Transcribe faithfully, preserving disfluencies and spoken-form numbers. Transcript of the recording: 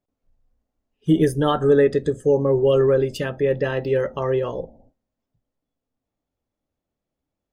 He is not related to former World Rally champion Didier Auriol.